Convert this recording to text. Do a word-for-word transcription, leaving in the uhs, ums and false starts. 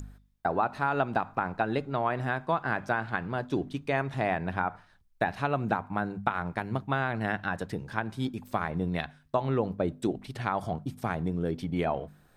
แต่ว่าถ้าลำดับต่างกันเล็กน้อยนะฮะก็อาจจะหันมาจูบที่แก้มแทนนะครับแต่ถ้าลำดับมันต่างกันมากๆนะฮะอาจจะถึงขั้นที่อีกฝ่ายนึงเนี่ยต้องลงไปจูบที่เท้าของอีกฝ่ายนึงเลยทีเดียว